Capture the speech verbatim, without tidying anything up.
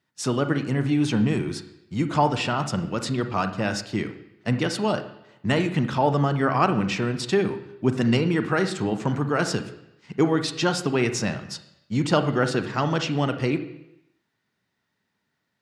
Celebrity interviews or news, you call the shots on what's in your podcast queue. And guess what? Now you can call them on your auto insurance too with the Name Your Price tool from Progressive. It works just the way it sounds. You tell Progressive how much you want to pay.